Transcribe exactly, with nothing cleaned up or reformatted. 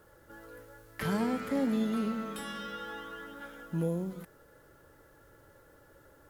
肩にも